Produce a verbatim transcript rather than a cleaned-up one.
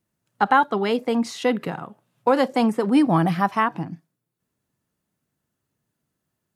about the way things should go, or the things that we want to have happen.